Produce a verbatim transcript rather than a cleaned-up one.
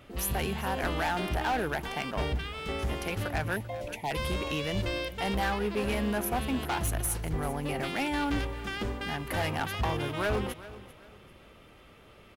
that you had around the outer rectangle. It's going to take forever. Try to keep it even. And now we begin the fluffing process and rolling it around. I'm cutting off all the rogue